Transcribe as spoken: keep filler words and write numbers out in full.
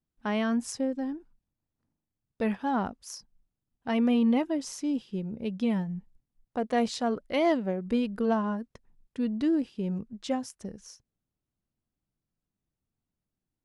I answer them. Perhaps I may never see him again, but I shall ever be glad to do him justice.